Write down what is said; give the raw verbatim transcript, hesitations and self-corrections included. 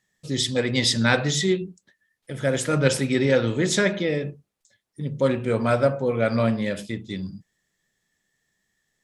στη σημερινή συνάντηση, ευχαριστώντας την κυρία Δουβίτσα και την υπόλοιπη ομάδα που οργανώνει αυτή την